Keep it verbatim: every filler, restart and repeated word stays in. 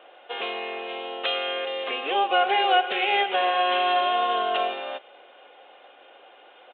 que não valeu a pena.